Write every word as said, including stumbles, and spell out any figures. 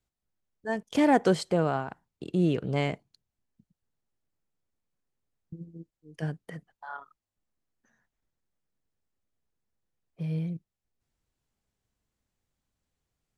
なキャラとしてはいいよね。うんだってな。えー